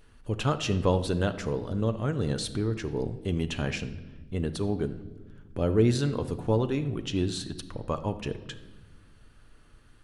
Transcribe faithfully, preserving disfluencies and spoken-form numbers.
For touch involves a natural and not only a spiritual immutation in its organ, by reason of the quality which is its proper object.